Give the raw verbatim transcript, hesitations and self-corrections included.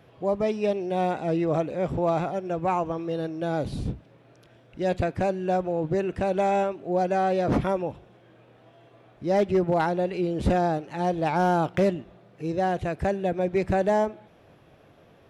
وبينا أيها الإخوة أن بعضا من الناس يتكلم بالكلام ولا يفهمه. يجب على الإنسان العاقل إذا تكلم بكلام